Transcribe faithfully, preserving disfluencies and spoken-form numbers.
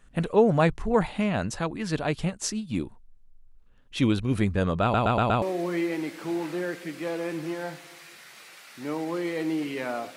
And oh, my poor hands, how is it I can't see you? She was moving them about. No way any cold air could get in here. No way any uh,